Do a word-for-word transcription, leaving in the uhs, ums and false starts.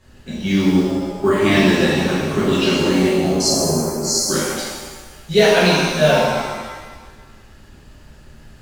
you were handed that you had the privilege of reading alongside the script. Yeah, I mean, uh,